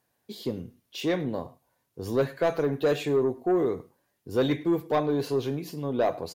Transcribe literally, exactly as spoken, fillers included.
Міхін чемно, злегка тремтячою рукою заліпив панові Солженіцину ляпаса.